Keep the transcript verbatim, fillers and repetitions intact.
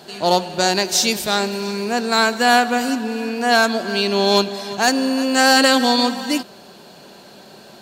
ربنا اكشف عنا العذاب إنا مؤمنون أنى لهم الذكر